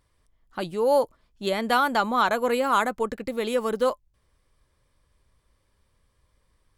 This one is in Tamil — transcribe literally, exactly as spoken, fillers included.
ஐயோ, ஏன் தான் அந்த அம்மா அரைகுறையா ஆட போட்டுக்கிட்டு வெளிய வருதோ?